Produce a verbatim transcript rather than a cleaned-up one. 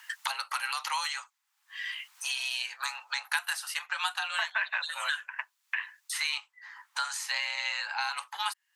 para, para el otro hoyo. Y me, me encanta eso, siempre mata a los enemigos de una. Sí, entonces a los Pumas